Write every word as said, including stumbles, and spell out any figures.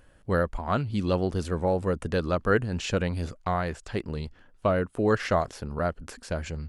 Whereupon, he leveled his revolver at the dead leopard and, shutting his eyes tightly, fired four shots in rapid succession.